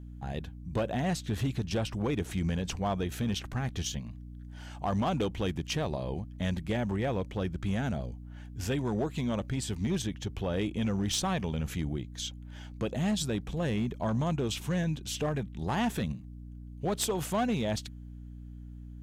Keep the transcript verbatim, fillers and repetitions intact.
but asked if he could just wait a few minutes while they finished practicing. Armando played the cello, and Gabriella played the piano. They were working on a piece of music to play in a recital in a few weeks. But as they played, Armando's friend started laughing. "What's so funny?" asked